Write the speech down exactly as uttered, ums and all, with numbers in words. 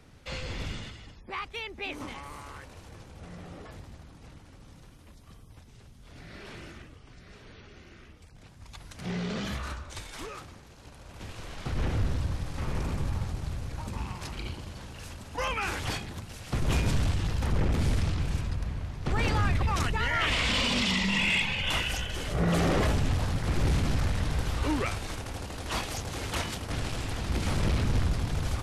Back in business!